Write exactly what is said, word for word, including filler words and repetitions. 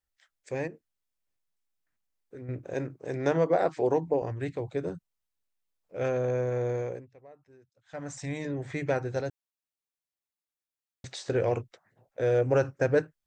فاهم؟ إن إن إنما بقى في أوروبا وأمريكا وكده، آه أنت بعد خمس سنين وفي بعد ثلاث تشتري أرض. آه مرتبات